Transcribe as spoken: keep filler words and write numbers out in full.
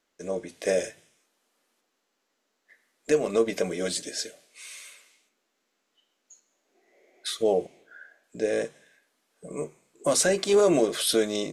伸びて、でも伸びてもよじですよ。そう。で、まあ、最近はもう普通に